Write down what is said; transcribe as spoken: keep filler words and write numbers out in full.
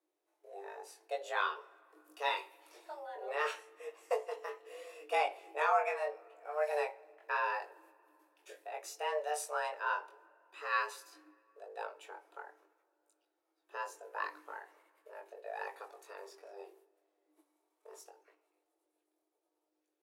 Yes, good job. Okay. A little. Now, okay, now we're gonna we're gonna uh, extend this line up past the dump truck part, past the back part. I have to do that a couple times because I messed up.